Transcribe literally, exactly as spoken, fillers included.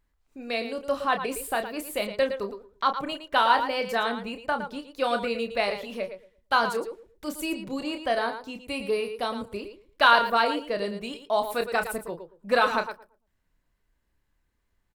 ਮੈਨੂੰ ਤੁਹਾਡੇ service centre ਤੋਂ ਆਪਣੀ ਕਾਰ ਲੈ ਜਾਣ ਦੀ ਧਮਕੀ ਕਿਉਂ ਦੇਣੀ ਪੈ ਰਹੀ ਹੈ ਤਾਂ ਜੋ ਤੁਸੀਂ ਬੁਰੀ ਤਰ੍ਹਾਂ ਕੀਤੇ ਗਏ ਕੰਮ 'ਤੇ ਕਾਰਵਾਈ ਕਰਨ ਦੀ ਔਫ਼ਰ ਕਰ ਸਕੋ? ਗ੍ਰਾਹਕ